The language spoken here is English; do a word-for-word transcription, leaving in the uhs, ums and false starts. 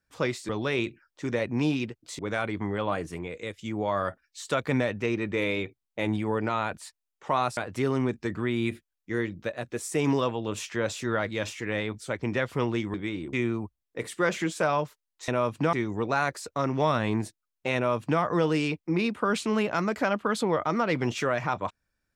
place to relate to that need to, without even realizing it. If you are stuck in that day-to-day and you are not process, dealing with the grief, you're at the same level of stress you're at yesterday. So I can definitely review to express yourself and of not to relax, unwind, and of not really, me personally, I'm the kind of person where I'm not even sure I have a